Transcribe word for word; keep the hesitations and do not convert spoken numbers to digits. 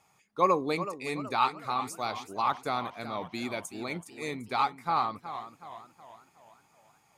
Go to linkedin.com slash lockdown MLB. That's linkedin.com